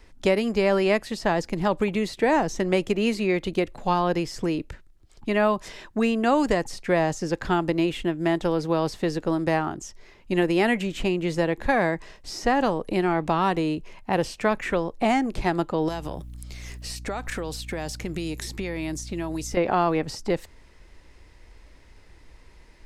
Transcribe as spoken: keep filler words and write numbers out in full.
Getting daily exercise can help reduce stress and make it easier to get quality sleep. You know, we know that stress is a combination of mental as well as physical imbalance. You know, the energy changes that occur settle in our body at a structural and chemical level. Structural stress can be experienced, you know, we say, oh, we have a stiff